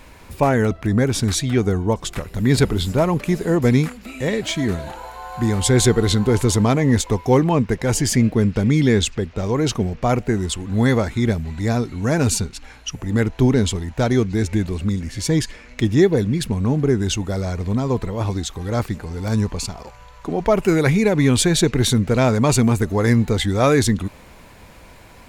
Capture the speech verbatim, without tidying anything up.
Fire, el primer sencillo de Rockstar. También se presentaron Keith Urban y Ed Sheeran. Beyoncé se presentó esta semana en Estocolmo ante casi cincuenta mil espectadores como parte de su nueva gira mundial Renaissance, su primer tour en solitario desde dos mil dieciséis, que lleva el mismo nombre de su galardonado trabajo discográfico del año pasado. Como parte de la gira, Beyoncé se presentará además en más de cuarenta ciudades, incluyendo